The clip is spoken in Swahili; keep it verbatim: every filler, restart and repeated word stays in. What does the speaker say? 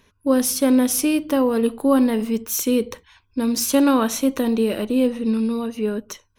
Wasichana sita walikuwa na viti sita na msichana wa sita ndiye aliyevinunua vyote.